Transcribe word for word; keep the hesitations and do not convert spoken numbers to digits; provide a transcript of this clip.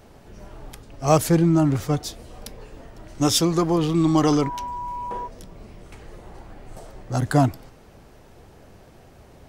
Aferin lan Rıfat. Nasıl da bozdun numaraları. Berkan.